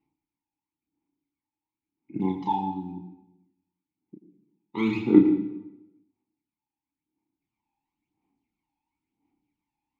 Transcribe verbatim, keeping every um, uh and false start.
Entendu. Oui,